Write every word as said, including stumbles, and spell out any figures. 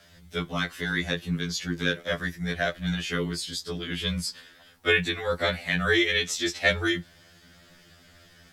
the Black Fairy had convinced her that everything that happened in the show was just delusions, but it didn't work on Henry, and it's just Henry